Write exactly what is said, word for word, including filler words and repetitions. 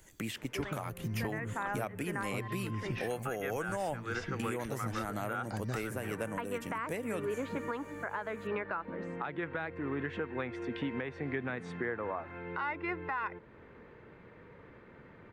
piškiću, kakiću, ja bi, ne bi, ovo, ono, i onda sam ja naravno poteza jedan određeni period. I give back through leadership links to keep Mason Goodnight's spirit alive. I give back